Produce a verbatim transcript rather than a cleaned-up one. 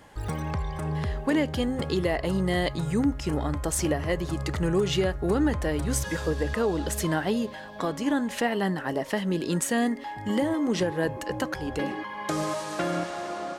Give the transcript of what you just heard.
ولكن إلى أين يمكن أن تصل هذه التكنولوجيا؟ ومتى يصبح الذكاء الاصطناعي قادراً فعلاً على فهم الإنسان لا مجرد تقليده؟